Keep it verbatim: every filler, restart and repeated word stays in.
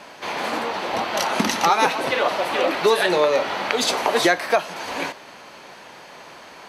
あら、どうすんのこれ。逆か。